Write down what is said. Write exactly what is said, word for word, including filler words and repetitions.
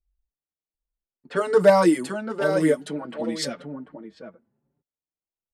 Turn the value. Turn the value up to one twenty-seven.